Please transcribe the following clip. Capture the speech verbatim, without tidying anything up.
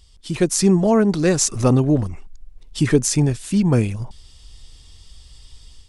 He had seen more and less than a woman. He had seen a female.